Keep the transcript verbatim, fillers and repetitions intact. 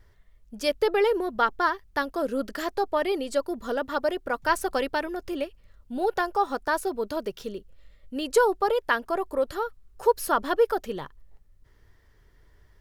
ଯେତେବେଳେ ମୋ ବାପା ତାଙ୍କ ହୃଦ୍‌ଘାତ ପରେ ନିଜକୁ ଭଲ ଭାବରେ ପ୍ରକାଶ କରିପାରୁନଥିଲେ, ମୁଁ ତାଙ୍କ ହତାଶବୋଧ ଦେଖିଲି। ନିଜ ଉପରେ ତାଙ୍କର କ୍ରୋଧ ଖୁବ୍ ସ୍ୱାଭାବିକ ଥିଲା।